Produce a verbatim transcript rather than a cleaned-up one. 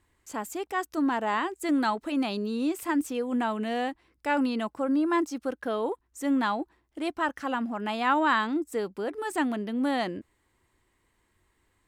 सासे कास्ट'मारआ जोंनाव फैनायनि सानसे उनावनो गावनि नखरनि मानसिफोरखौ जोंनाव रेफार खालामहरनायाव आं जोबोद मोजां मोनदोंमोन।